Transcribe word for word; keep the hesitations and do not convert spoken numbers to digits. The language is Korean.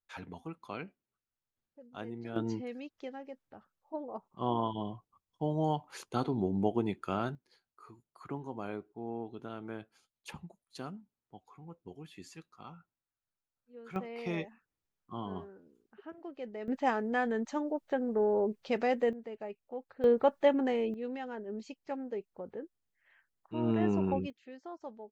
잘 먹을걸? 근데 좀 아니면, 재밌긴 하겠다. 홍어. 어, 홍어, 나도 못 먹으니까, 그, 그런 거 말고, 그 다음에 청국장? 뭐 그런 것 먹을 수 있을까? 요새 그렇게, 어, 음, 한국에 냄새 안 나는 청국장도 개발된 데가 있고, 그것 때문에 유명한 음식점도 있거든. 그래서 음, 거기 줄 서서 먹